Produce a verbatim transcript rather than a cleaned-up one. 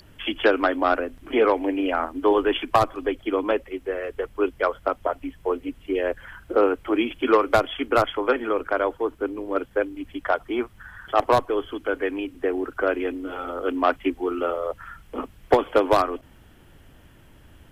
și cel mai mare din România. douăzeci și patru de kilometri de, de pârtii au stat la dispoziție uh, turiștilor, dar și brașovenilor, care au fost în număr semnificativ, aproape o sută de mii de urcări în, în masivul uh, Postăvaru.